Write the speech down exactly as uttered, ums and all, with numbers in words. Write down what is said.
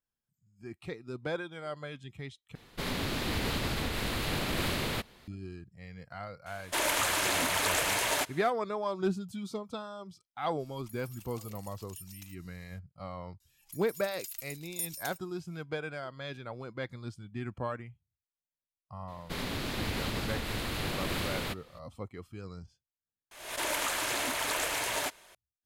the the better than our major in case good, and I, I if y'all want to know what I'm listening to, sometimes I will most definitely post it on my social media, man. Um, went back and then after listening to Better Than I Imagined, I went back and listened to Dinner Party. Um, I went back to uh, Fuck Your Feelings.